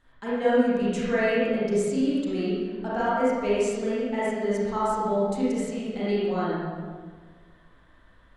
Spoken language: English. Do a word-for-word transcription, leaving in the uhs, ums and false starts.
I know you betrayed and deceived me about as basely as it is possible to deceive anyone.